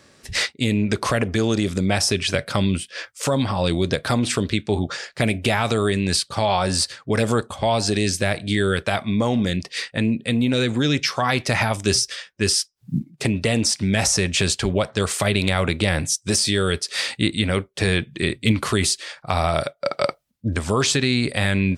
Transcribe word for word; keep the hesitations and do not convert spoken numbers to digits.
in the credibility of the message that comes from Hollywood, that comes from people who kind of gather in this cause, whatever cause it is that year at that moment. And, and, you know, they really try to have this, this condensed message as to what they're fighting out against. This year, it's, you know, to increase, uh, diversity and